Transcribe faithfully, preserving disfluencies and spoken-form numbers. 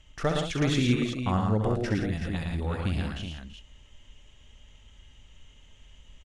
Trust to receive honorable treatment at your hands.